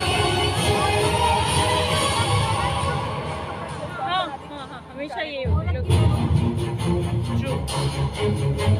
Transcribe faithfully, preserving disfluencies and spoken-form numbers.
हाँ हाँ हाँ हमेशा ये होता है।